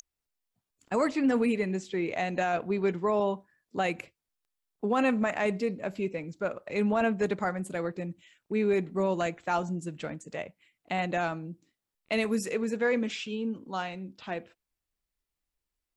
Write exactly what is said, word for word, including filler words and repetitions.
I worked in the weed industry, and uh, we would roll like one of my, I did a few things, but in one of the departments that I worked in, we would roll like thousands of joints a day. And, um, and it was, it was a very machine line type